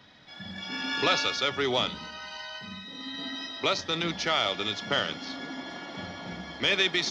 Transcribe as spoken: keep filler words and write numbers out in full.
Bless us, every one. Bless the new child and its parents. May they be